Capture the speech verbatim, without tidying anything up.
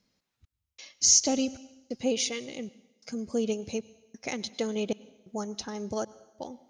Study participation involves completing paperwork and donating a one-time blood sample.